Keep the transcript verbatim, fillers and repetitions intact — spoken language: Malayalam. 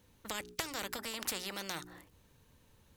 വട്ടം കറക്കുകയും ചെയ്യുമെന്ന്